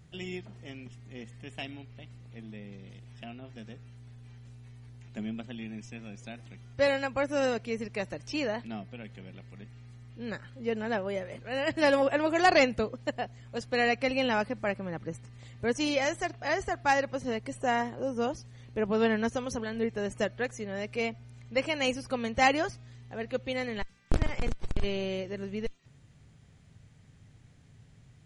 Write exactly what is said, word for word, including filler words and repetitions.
salir en este Simon Pegg, el de Shaun of the Dead. También va a salir en ese de Star Trek. Pero no por eso quiere decir que va a estar chida. No, pero hay que verla por eso. No, yo no la voy a ver. A lo, a lo mejor la rento. O esperaré a que alguien la baje para que me la preste. Pero sí, ha de estar, ha de estar padre, pues se ve que está los dos. Pero pues bueno, no estamos hablando ahorita de Star Trek, sino de que dejen ahí sus comentarios. A ver qué opinan en la página eh, de los videos.